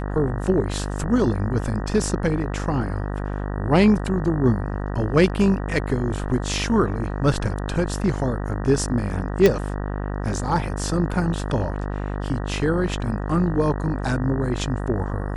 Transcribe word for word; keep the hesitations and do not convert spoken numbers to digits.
her voice thrilling with anticipated triumph, rang through the room, awaking echoes which surely must have touched the heart of this man if, as I had sometimes thought, he cherished an unwelcome admiration for her.